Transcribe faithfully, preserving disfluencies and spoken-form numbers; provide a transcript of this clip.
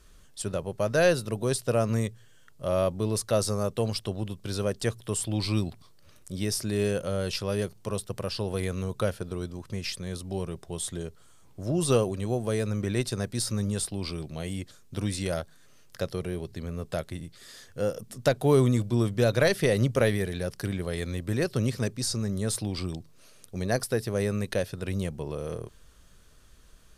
сюда попадает. С другой стороны, было сказано о том, что будут призывать тех, кто служил. Если э, человек просто прошел военную кафедру и двухмесячные сборы после вуза, у него в военном билете написано «не служил». Мои друзья, которые вот именно так, и, э, такое у них было в биографии, они проверили, открыли военный билет, у них написано «не служил». У меня, кстати, военной кафедры не было.